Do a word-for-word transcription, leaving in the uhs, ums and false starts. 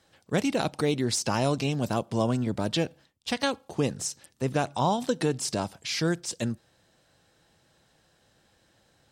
Ready to upgrade your style game without blowing your budget? Check out Quince. They've got all the good stuff, shirts and